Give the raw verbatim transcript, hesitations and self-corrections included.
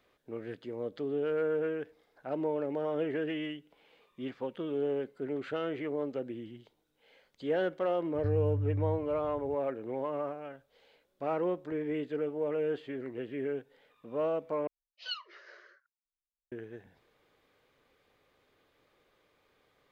Nous étions tous deux à mon amant et je dis, il faut tous deux que nous changions d'habit. Tiens, prends ma robe et mon grand voile noir, pars au plus vite le voile sur les yeux, va prendre...